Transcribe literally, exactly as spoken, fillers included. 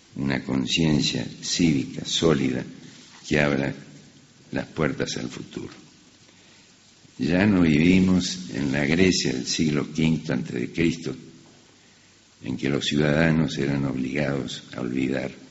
una conciencia cívica sólida que abra las puertas al futuro. Ya no vivimos en la Grecia del siglo quinto antes de Cristo, en que los ciudadanos eran obligados a olvidar